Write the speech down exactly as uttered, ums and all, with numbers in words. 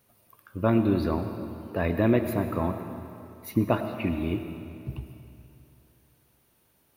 vingt-deux ans, taille d'un mètre cinquante, signes particuliers.